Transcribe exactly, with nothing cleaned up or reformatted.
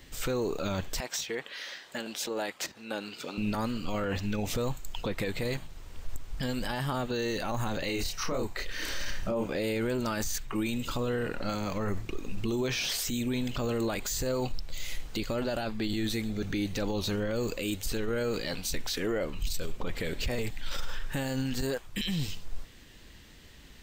fill uh, texture, and select none, none or no fill. Click OK, and I have a I'll have a stroke of a real nice green color uh, or bluish sea green color, like so. The color that I'll be using would be double zero, eight zero, and six zero. So click OK, and uh,